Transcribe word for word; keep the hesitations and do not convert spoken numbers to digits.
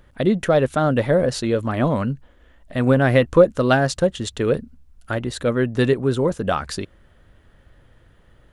I did try to found a heresy of my own, and when I had put the last touches to it, I discovered that it was orthodoxy.